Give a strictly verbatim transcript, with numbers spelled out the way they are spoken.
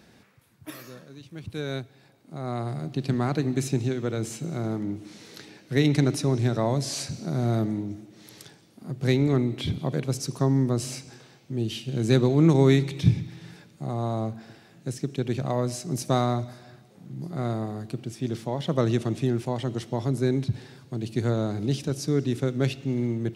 Also, also ich möchte äh, die Thematik ein bisschen hier über das ähm, Reinkarnation heraus ähm, bringen und auf etwas zu kommen, was mich sehr beunruhigt. Äh, es gibt ja durchaus, und zwar äh, gibt es viele Forscher, weil hier von vielen Forschern gesprochen sind, und ich gehöre nicht dazu, die möchten mit